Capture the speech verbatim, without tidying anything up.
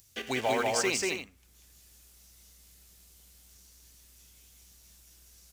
we've already, we've already seen. seen.